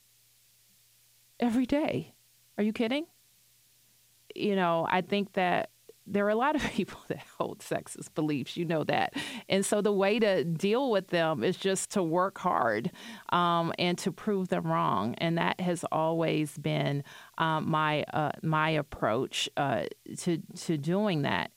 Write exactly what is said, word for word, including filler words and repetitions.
every day. Are you kidding? You know, I think that there are a lot of people that hold sexist beliefs, you know that. And so the way to deal with them is just to work hard um, and to prove them wrong. And that has always been um, my uh, my approach uh, to to doing that.